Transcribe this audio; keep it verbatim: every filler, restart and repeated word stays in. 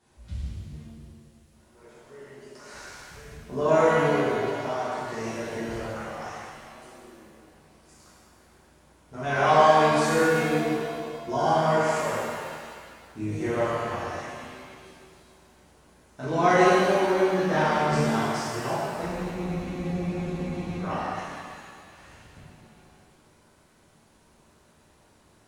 Lord, God, today that hears our cry. No matter how we serve you, long or short, you hear our cry. And Lord, even though we're in the downs and outs, we don't think we cry.